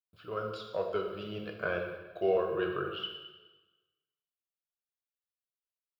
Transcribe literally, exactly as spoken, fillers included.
Influence of the Veen and Gore rivers.